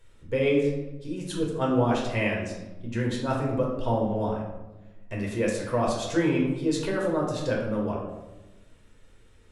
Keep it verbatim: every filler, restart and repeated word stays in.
Bathe, he eats with unwashed hands, he drinks nothing but palm wine, and if he has to cross a stream, he is careful not to step in the water.